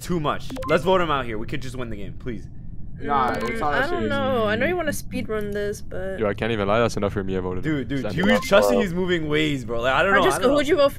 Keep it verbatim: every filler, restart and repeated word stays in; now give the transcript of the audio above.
too much. Let's vote him out here. We could just win the game, please. Nah, it's not I don't know. I know you want to speedrun this, but... Yo, I can't even lie. That's enough for me. I voted. Dude, dude, he was trusting his moving ways, bro. Like, I don't know. Just, I don't who'd know. you vote